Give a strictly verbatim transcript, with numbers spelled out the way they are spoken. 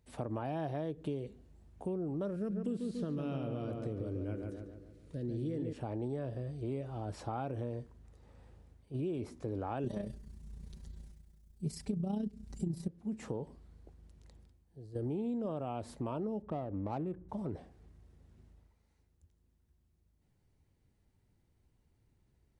फरमाया है कि कुल मर रब्बुस समावाति वल अर्द, यानी ये निशानियाँ हैं, ये आसार हैं, ये इस्तदलाल है। इसके बाद इनसे पूछो ज़मीन और आसमानों का मालिक कौन है?